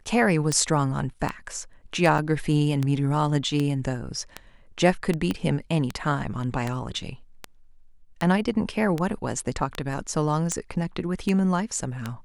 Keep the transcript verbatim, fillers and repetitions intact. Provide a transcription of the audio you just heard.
Terry was strong on facts, geography and meteorology and those. Jeff could beat him any time on biology. And I didn't care what it was they talked about so long as it connected with human life somehow.